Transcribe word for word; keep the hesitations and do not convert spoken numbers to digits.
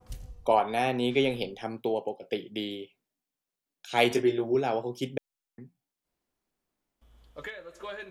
ก่อนหน้านี้ก็ยังเห็นทำตัวปกติดีใครจะไปรู้ล่ะว่าเขาคิดแบบนั้น Okay, let's go ahead